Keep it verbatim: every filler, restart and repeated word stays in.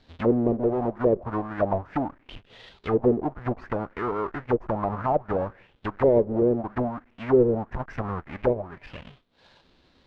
Men det var nog bra problem man fick. Och den uppvuxen, äh, uppvuxen man hade, det gav ju ändå, då gör en tacksamhet idag liksom.